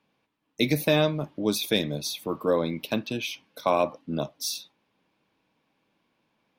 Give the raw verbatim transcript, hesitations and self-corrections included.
Igutham was famous for growing Kentish cob nuts.